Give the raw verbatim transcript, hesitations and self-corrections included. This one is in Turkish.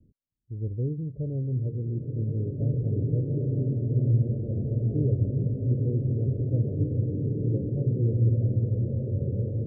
Zırvayizm kanalının hazırlayıcı bulunduğu Erkan'ın Başkanı'nın bu yazı Zırvayizm kanalı